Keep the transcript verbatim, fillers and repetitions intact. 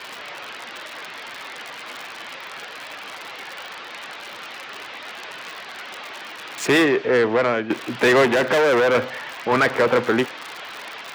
Sí, eh, bueno, te digo, yo acabo de ver una que otra película.